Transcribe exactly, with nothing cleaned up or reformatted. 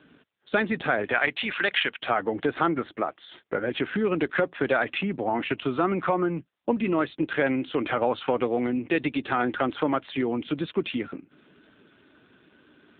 Seien Sie Teil der I T-Flagship-Tagung des Handelsblatts, bei welcher führende Köpfe der I T-Branche zusammenkommen, um die neuesten Trends und Herausforderungen der digitalen Transformation zu diskutieren.